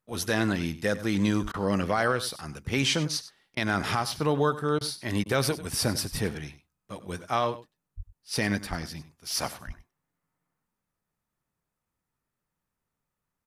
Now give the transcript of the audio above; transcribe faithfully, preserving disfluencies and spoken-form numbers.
was then a deadly new coronavirus on the patients and on hospital workers, and he does it with sensitivity, but without sanitizing the suffering.